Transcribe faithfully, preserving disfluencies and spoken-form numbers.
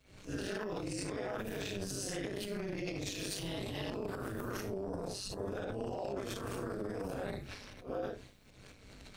The general D C Y definition is to say that human beings just can't handle perfect virtual worlds, or that we'll always prefer the real thing. But